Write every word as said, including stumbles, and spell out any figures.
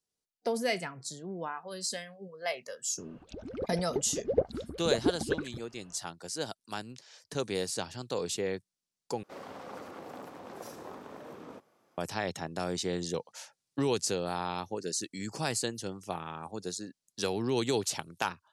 都是在讲植物啊或者生物类的书，很有趣。对，它的书名有点长，可是蛮特别的是，好像都有一些共。他也谈到一些柔弱者啊，或者是愉快生存法啊，或者是柔弱又强大